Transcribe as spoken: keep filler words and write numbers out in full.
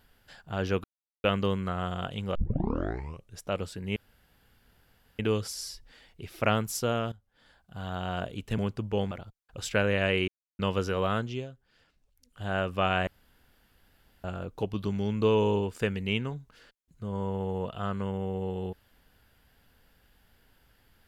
uh, jogando na Inglaterra, Estados Unidos e França, uh, e tem muito bom. Austrália e Nova Zelândia uh, vai uh, Copa do Mundo feminino no ano